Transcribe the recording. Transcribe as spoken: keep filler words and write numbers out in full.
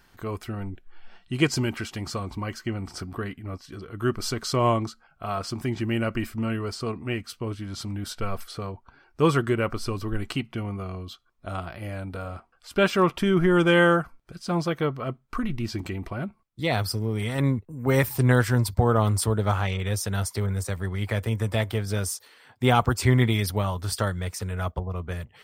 go through and you get some interesting songs. Mike's given some great, you know, it's a group of six songs, uh, some things you may not be familiar with, so it may expose you to some new stuff. So those are good episodes. We're going to keep doing those. Uh, and uh, special two here or there. That sounds like a, a pretty decent game plan. Yeah, absolutely. And with the Nurture and Support on sort of a hiatus and us doing this every week, I think that that gives us the opportunity as well to start mixing it up a little bit.